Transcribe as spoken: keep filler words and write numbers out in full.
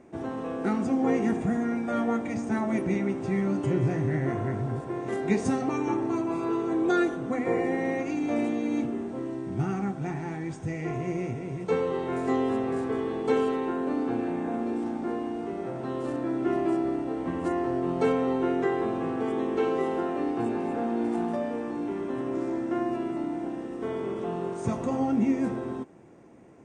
I'm the way I feel now, I guess I will be with you till then. Guess I'm on my way, but I'm glad you stayed. Suck on you.